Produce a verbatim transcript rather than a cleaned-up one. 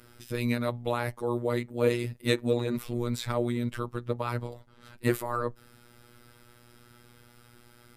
thing in a black or white way, it will influence how we interpret the Bible. If our